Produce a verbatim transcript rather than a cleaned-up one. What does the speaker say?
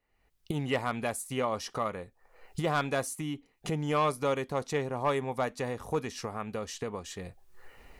این یه همدستی آشکاره، یه همدستی که نیاز داره تا چهره‌های موجه خودش رو هم داشته باشه.